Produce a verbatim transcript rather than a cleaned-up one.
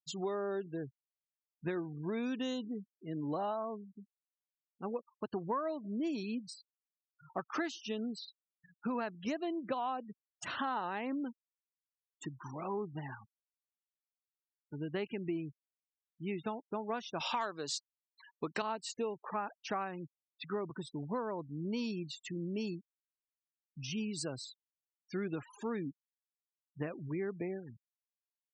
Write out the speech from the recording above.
Word. They're, they're rooted in love. Now, what, what the world needs are Christians who have given God time to grow them so that they can be used. Don't, don't rush to harvest, but God's still cry, trying to grow, because the world needs to meet Jesus through the fruit that we're bearing.